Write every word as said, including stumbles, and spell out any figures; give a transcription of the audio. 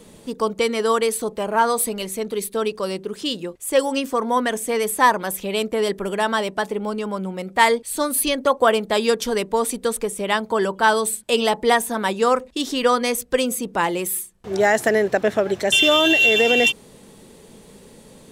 y contenedores soterrados en el centro histórico de Trujillo. Según informó Mercedes Armas, gerente del programa de Patrimonio Monumental, son ciento cuarenta y ocho depósitos que serán colocados en la Plaza Mayor y jirones principales. Ya están en etapa de fabricación, eh, deben estar